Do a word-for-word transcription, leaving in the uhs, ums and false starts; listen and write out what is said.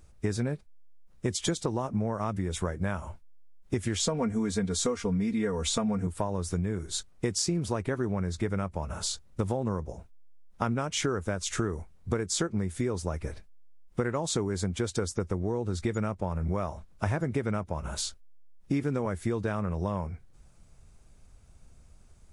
isn't it? It's just a lot more obvious right now. If you're someone who is into social media or someone who follows the news, it seems like everyone has given up on us, the vulnerable. I'm not sure if that's true, but it certainly feels like it. But it also isn't just us that the world has given up on, and well, I haven't given up on us. Even though I feel down and alone,